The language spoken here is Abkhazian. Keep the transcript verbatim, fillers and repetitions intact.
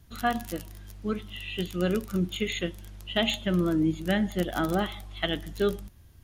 шәхарҵар, урҭ шәызларықәымчыша шәашьҭамлан, избанзар Аллаҳ дҳаракӡоуп.